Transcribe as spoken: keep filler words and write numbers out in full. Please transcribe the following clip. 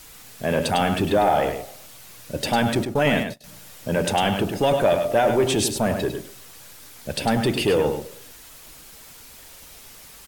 and a time to die, a time to plant, and a time to pluck up that which is planted, a time to kill,